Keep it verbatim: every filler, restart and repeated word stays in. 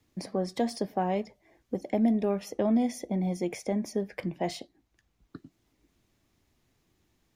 was justified with Emmendorf's illness and his extensive confession.